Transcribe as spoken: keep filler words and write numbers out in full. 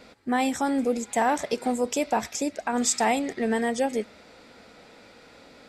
Myron Bolitar est convoqué par Clip Arnstein, le manager des